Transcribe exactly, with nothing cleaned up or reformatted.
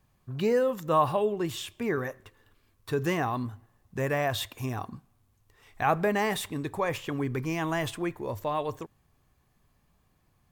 give the Holy Spirit to them that ask Him. I've been asking the question we began last week. We'll follow through.